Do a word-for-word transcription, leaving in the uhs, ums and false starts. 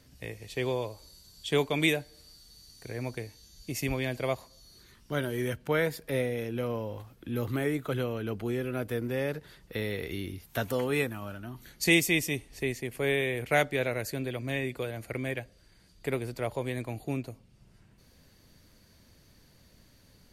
eh, llegó, llegó con vida. Creemos que hicimos bien el trabajo. Bueno, y después eh, lo, los médicos lo, lo pudieron atender eh, y está todo bien ahora, ¿no? Sí, sí, sí, sí, sí, fue rápida la reacción de los médicos, de la enfermera. Creo que se trabajó bien en conjunto.